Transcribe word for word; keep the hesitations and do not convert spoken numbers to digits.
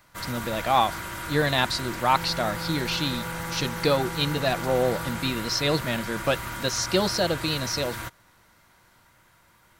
and they'll be like, oh, you're an absolute rock star. He or she should go into that role and be the sales manager. But the skill set of being a sales